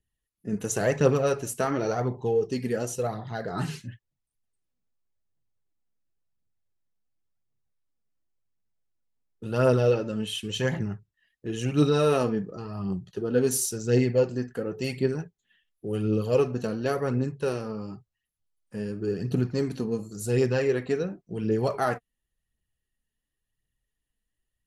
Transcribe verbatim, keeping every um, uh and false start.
انت ساعتها بقى تستعمل العاب القوة، تجري اسرع حاجة عن لا لا لا، ده مش مش احنا. الجودو ده بيبقى بتبقى لابس زي بدلة كاراتيه كده، والغرض بتاع اللعبة ان انت آه، ب... انتوا الاتنين بتبقوا زي دايرة كده، واللي يوقع